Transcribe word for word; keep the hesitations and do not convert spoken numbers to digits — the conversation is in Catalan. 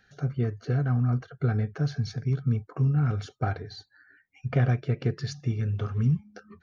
de viatjar a un altre planeta sense dir ni pruna als pares, encara que aquests estiguen dormint?